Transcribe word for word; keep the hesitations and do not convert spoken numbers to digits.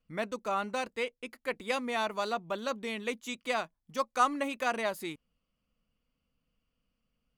ਮੈਂ ਦੁਕਾਨਦਾਰ 'ਤੇ ਇੱਕ ਘਟੀਆ ਮਿਆਰ ਵਾਲਾ ਬੱਲਬ ਦੇਣ ਲਈ ਚੀਕਿਆ ਜੋ ਕੰਮ ਨਹੀਂ ਕਰ ਰਿਹਾ ਸੀ।